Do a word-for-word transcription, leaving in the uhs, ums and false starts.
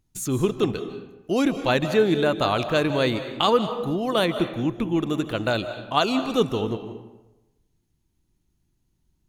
സുഹൃത്തുണ്ട്. ഒരു പരിചയമില്ലാത്ത ആൾക്കാരുമായി അവൻ കൂളായിട്ട് കൂട്ടുകൂടുന്നത് കണ്ടാൽ അത്ഭുതം തോന്നും.